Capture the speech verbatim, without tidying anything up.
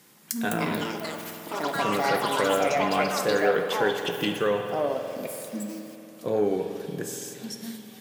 Um, it looks like it's a, a monastery or a church cathedral. Oh, this. Oh, this